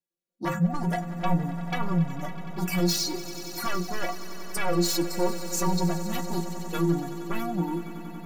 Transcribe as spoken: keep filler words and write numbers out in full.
仰慕的让人爱慕你的一开始，透过这位使徒先知的拉比给你们关于